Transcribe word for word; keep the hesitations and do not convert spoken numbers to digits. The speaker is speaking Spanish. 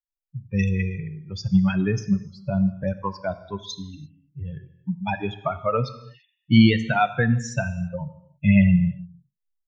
de los animales, me gustan perros, gatos y, y varios pájaros, y estaba pensando en